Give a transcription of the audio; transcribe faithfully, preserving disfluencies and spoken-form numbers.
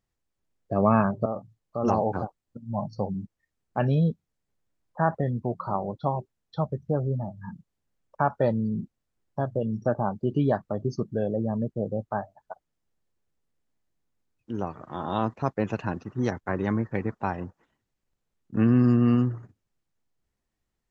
แต่ว่าก็ก็รอโอกาสครับที่เหมาะสมอันนี้ถ้าเป็นภูเขาชอบชอบไปเที่ยวที่ไหนฮะถ้าเป็นถ้าเป็นสถานที่ที่อยากไปที่สุดเลยและยังไม่เคยได้ไปนะครับหรออ๋อถ้าเป็นสถานที่ที่อยากไปแต่ยังไม่เคยได้ไปอืม